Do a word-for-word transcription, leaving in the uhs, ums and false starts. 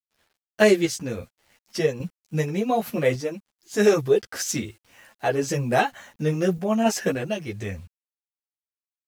ओइ बिष्णु, जों नोंनि मावफुंनायजों जोबोद खुसि आरो जों दा नोंनो ब'नास होनो नागिरदों।